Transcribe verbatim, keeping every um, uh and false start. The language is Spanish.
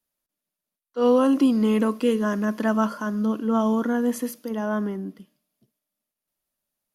Todo el dinero que gana trabajando lo ahorra desesperadamente.